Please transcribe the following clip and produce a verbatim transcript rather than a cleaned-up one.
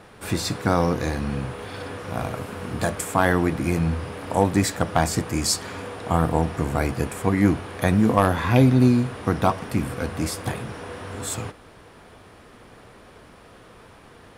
Physical and uh, that fire within, all these capacities are all provided for you. And you are highly productive at this time also.